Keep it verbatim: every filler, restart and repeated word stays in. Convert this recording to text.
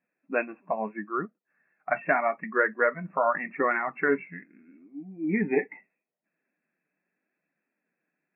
the Nostalgia Group. A shout out to Greg Revan for our intro and outro music.